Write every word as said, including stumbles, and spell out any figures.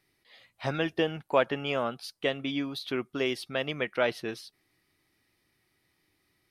Hamilton quaternions can be used to replace many matrices.